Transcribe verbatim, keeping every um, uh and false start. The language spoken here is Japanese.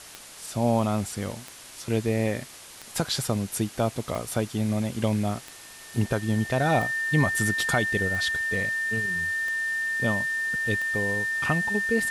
そうなんすよ。それで作者さんのツイッターとか最近のねいろんなインタビュー見たら今続き書いてるらしくて、うん、でもえっと観光ペース